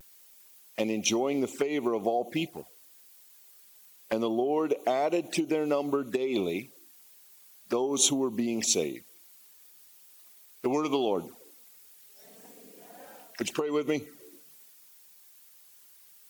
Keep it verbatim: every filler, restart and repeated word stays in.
and enjoying the favor of all people. And the Lord added to their number daily those who were being saved. The word of the Lord. Would you pray with me?